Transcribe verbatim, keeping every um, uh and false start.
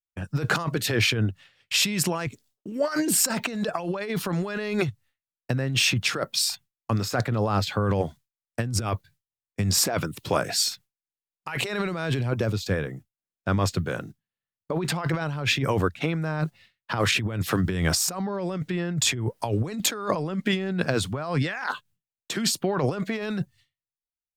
the competition. She's like one second away from winning, and then she trips on the second to last hurdle, ends up in seventh place. I can't even imagine how devastating that must have been. But we talk about how she overcame that, how she went from being a summer Olympian to a winter Olympian as well. Yeah, two-sport Olympian.